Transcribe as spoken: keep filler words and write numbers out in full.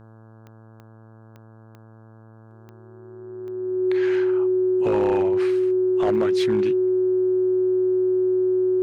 Of, ama şimdi